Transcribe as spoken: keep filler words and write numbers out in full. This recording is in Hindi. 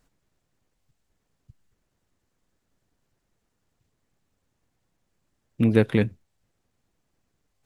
एग्जैक्टली।